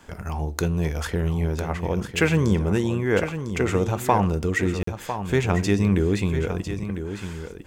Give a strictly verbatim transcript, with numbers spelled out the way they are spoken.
然后跟那个黑人音乐家说，这是你们的音乐，这时候他放的都是一些非常接近流行乐的音乐。